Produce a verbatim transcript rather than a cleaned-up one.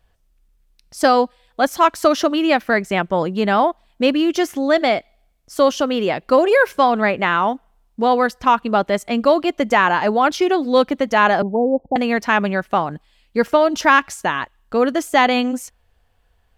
So let's talk social media, for example. You know, maybe you just limit social media. Go to your phone right now while we're talking about this and go get the data. I want you to look at the data of where you're spending your time on your phone. Your phone tracks that. Go to the settings,